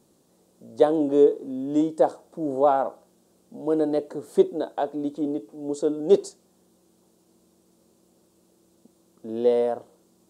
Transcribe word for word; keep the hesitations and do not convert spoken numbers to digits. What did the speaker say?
jàng li tax pouvoir mën a nekk fitna ak li ci nit musal nit leer